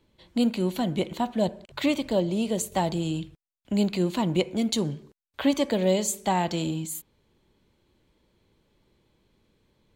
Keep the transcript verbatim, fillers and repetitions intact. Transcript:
nghiên cứu phản biện pháp luật, Critical Legal Study, nghiên cứu phản biện nhân chủng, Critical Race Studies.